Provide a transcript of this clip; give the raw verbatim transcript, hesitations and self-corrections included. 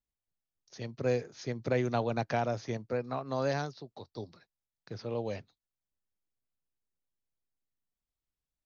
Siempre, siempre hay una buena cara, siempre no, no dejan su costumbre, que eso es lo bueno.